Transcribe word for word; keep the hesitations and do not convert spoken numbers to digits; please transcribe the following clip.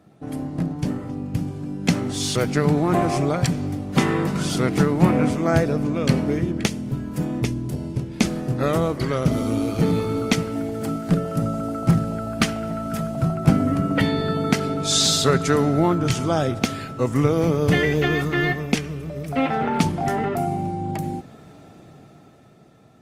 Such a wondrous light, such a wondrous light of love, baby, of love. Such a wondrous light of love.